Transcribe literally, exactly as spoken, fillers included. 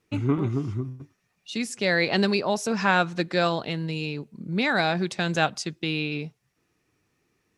Mm-hmm. She's scary. And then we also have the girl in the mirror who turns out to be